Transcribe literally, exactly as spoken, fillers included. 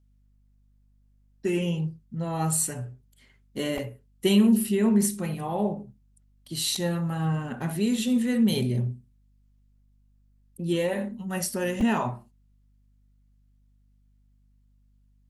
Tem, nossa, é, tem um filme espanhol que chama A Virgem Vermelha e é uma história real.